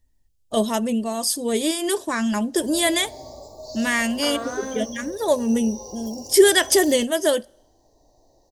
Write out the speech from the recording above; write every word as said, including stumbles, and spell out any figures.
Ở Hòa Bình có suối nước khoáng nóng tự nhiên ấy, mà nghe nổi tiếng À, lắm rồi mà mình ừ, chưa đặt chân đến bao giờ.